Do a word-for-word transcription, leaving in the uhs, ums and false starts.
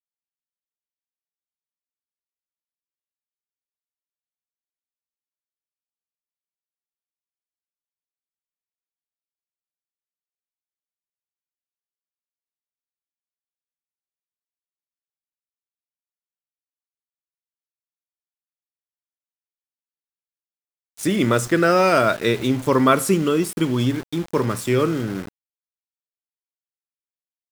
Sí, más que nada, eh, informarse y no distribuir información